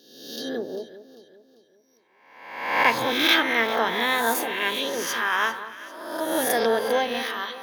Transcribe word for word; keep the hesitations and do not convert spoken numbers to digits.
หนูแต่คนที่ทำงานก่อนหน้าแล้วส่งงานให้หนูช้าก็ควรจะโดนด้วยไหมคะ